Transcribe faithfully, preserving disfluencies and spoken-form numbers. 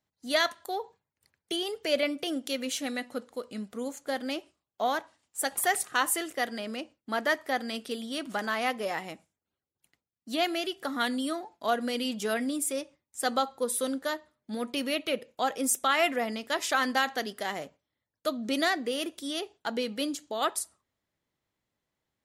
ये आपको tin parenting के विषय में खुद को इम्प्रूव करने और सक्सेस हासिल करने में मदद करने के लिए बनाया गया है। यह मेरी कहानियों और मेरी जर्नी से सबक को सुनकर मोटिवेटेड और इंस्पायर्ड रहने का शानदार तरीका है। तो बिना देर किए अभी बिंज पॉट्स